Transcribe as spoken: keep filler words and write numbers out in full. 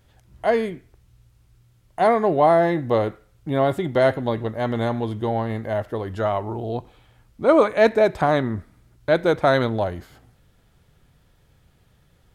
I I don't know why, but, you know, I think back of, like, when Eminem was going after, like, Ja Rule. That was, like, at that time, at that time in life,